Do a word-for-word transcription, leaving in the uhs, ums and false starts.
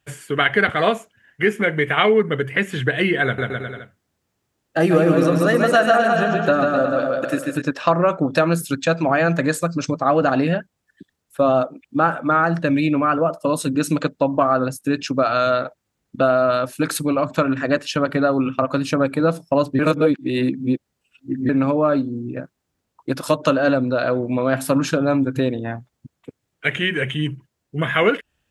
بس وبعد كده خلاص جسمك بيتعود ما بتحسش باي الم. لا لا لا لا. ايوه ايوه بالظبط، زي مثلا انت بت- بتتحرك وبتعمل استرتشات معينه انت جسمك مش متعود عليها، فمع مع التمرين ومع الوقت خلاص جسمك اتطبع على الاسترتش وبقى بقى فليكسبل اكتر للحاجات اللي شبه كده والحركات اللي شبه كده، فخلاص بيقدر ي- بي- بي- ان هو ي- يتخطى الالم ده او ما ما يحصلوش الالم ده تاني يعني. اكيد اكيد. وما حاولتش